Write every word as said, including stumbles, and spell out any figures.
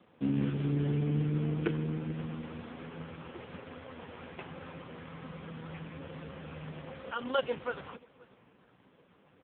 I'm looking for the